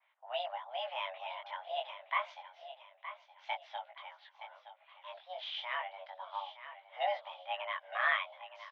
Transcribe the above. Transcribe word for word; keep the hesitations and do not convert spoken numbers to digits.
We will leave him here till he can pass it, said Silvertail Squirrel, and he shouted into the hole, "Who's been digging up mine?"